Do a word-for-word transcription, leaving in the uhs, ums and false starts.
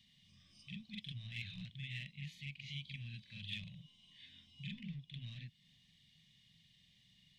जो कुछ तुम्हारे हाथ में है इससे किसी की मदद कर जाओ। जो लोग तुम्हारे